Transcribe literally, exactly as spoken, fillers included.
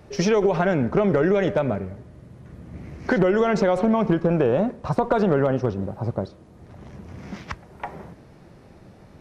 주시려고 하는 그런 면류관이 있단 말이에요. 그 면류관을 제가 설명을 드릴 텐데 다섯 가지 면류관이 주어집니다. 다섯 가지.